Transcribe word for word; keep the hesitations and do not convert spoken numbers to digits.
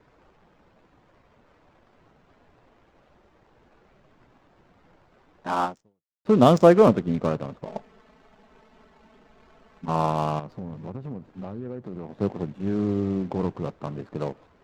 ああ、そう。それ何歳ぐらいの時に行かれたんですか？ああ、そうなんだ。私もナビゲーターとそれこそじゅうご、ろくだったんですけど、